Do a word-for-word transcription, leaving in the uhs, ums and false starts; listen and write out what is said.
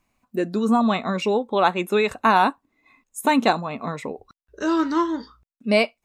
de douze ans moins un jour pour la réduire à cinq ans moins un jour. Oh non! Mais